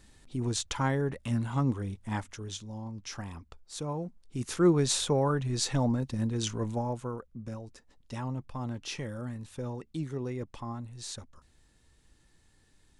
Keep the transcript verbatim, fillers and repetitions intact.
He was tired and hungry after his long tramp, so he threw his sword, his helmet, and his revolver belt down upon a chair and fell eagerly upon his supper.